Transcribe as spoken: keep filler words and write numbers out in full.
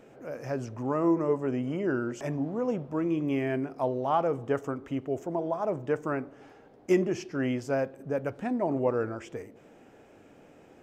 has grown over the years, and really bringing in a lot of different people from a lot of different industries that, that depend on water in our state.